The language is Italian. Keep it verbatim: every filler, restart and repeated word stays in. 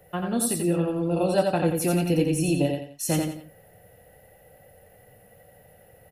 L'anno seguirono numerose apparizioni televisive, sempre